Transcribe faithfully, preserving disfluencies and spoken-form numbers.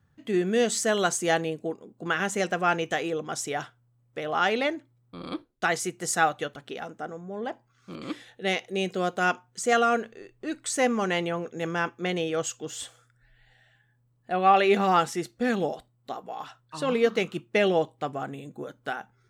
Löytyy myös sellaisia, niin kun, kun mähän sieltä vaan niitä ilmaisia pelailen, mm. tai sitten sä oot jotakin antanut mulle, mm. ne, niin tuota, siellä on yksi semmoinen, jonne mä menin joskus, joka oli ihan siis pelottava. Se Aha. oli jotenkin pelottava, niin kuin, että